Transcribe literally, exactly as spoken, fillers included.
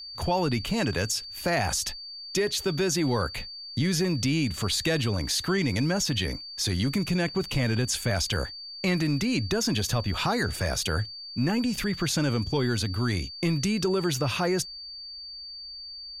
quality candidates fast. Ditch the busy work. Use Indeed for scheduling, screening, and messaging so you can connect with candidates faster. And Indeed doesn't just help you hire faster. ninety-three percent of employers agree Indeed delivers the highest